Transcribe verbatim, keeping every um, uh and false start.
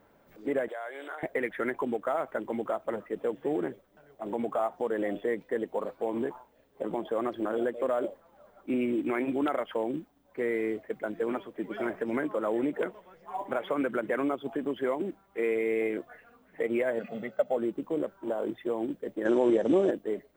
Mira, ya hay unas elecciones convocadas, están convocadas para el siete de octubre, están convocadas por el ente que le corresponde, el Consejo Nacional Electoral, y no hay ninguna razón que se plantee una sustitución en este momento. La única razón de plantear una sustitución eh, sería desde el punto de vista político la, la visión que tiene el gobierno de, de